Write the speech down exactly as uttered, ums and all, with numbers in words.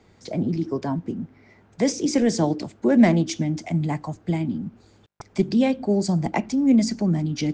and illegal dumping. This is a result of poor management and lack of planning. The D A calls on the acting municipal manager